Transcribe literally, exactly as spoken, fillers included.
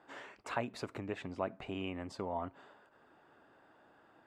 types of conditions like pain and so on,